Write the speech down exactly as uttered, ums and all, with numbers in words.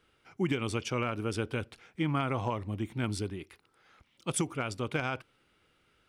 Ugyanaz a család vezetett, immár a harmadik nemzedék. A cukrászda tehát